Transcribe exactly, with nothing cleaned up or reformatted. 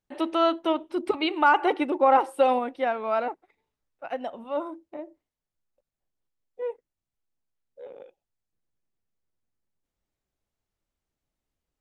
Tu, tu, tu, tu, tu me mata aqui do coração aqui agora. Ah, não, vou...